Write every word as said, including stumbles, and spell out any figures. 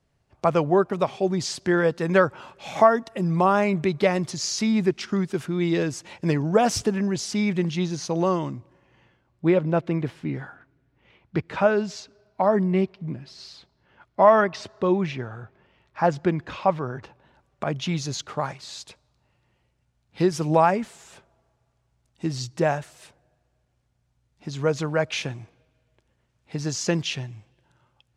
by the work of the Holy Spirit, and their heart and mind began to see the truth of who he is, and they rested and received in Jesus alone, we have nothing to fear. Because our nakedness, our exposure has been covered by Jesus Christ. His life, his death, his resurrection, his ascension,